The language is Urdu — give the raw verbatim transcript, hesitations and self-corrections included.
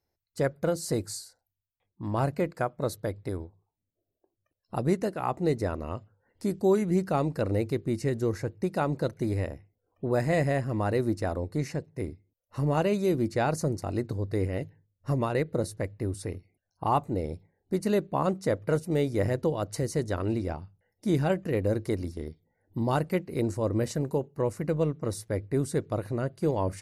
چیپٹر سکس، مارکیٹ کا پرسپیکٹیو۔ ابھی تک آپ نے جانا کہ کوئی بھی کام کرنے کے پیچھے جو شکتی کام کرتی ہے وہ ہے ہمارے وچاروں کی شکتی۔ ہمارے یہ وچار سنچالت ہوتے ہیں ہمارے پرسپیکٹیو سے۔ آپ نے پچھلے پانچ چیپٹرز میں یہ تو اچھے سے جان لیا کہ ہر ٹریڈر کے لیے مارکیٹ انفارمیشن کو پروفیٹیبل پرسپیکٹیو سے پرکھنا کیوں آوشک